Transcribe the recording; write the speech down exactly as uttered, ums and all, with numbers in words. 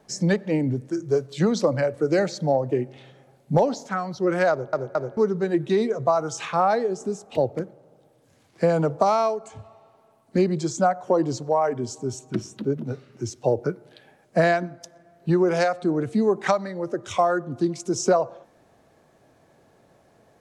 This nickname that, the, that Jerusalem had for their small gate. Most towns would have it. It would have been a gate about as high as this pulpit and about maybe just not quite as wide as this, this, this pulpit. And you would have to, if you were coming with a cart and things to sell,